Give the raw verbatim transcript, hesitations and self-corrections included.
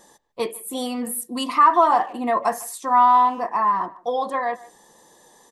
It seems we have a, you know, a strong, uh, older